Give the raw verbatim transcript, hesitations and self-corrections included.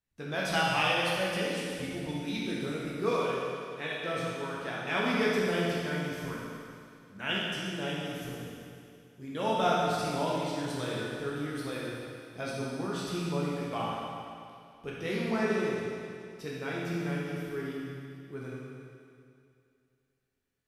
The Mets have high expectations. People believe they're going to be good, and it doesn't work out. Now we get to nineteen ninety-three. nineteen ninety-three. We know about this team all these years later, thirty years later, as the worst team money could buy. But they went in to nineteen ninety-three with an